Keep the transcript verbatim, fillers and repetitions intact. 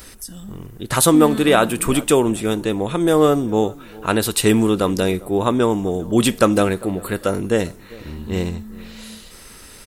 음, 이 다섯 명들이 아주 조직적으로 움직였는데 뭐 한 명은 뭐 안에서 재무로 담당했고 한 명은 뭐 모집 담당을 했고 뭐 그랬다는데 예.